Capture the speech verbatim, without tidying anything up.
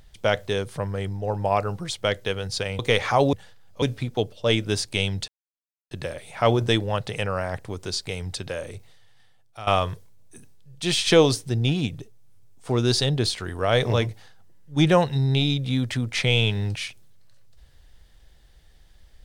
perspective, from a more modern perspective, and saying, okay, how would, would people play this game t- today? How would they want to interact with this game today? Um, just shows the need for this industry, right? Mm-hmm. Like, we don't need you to change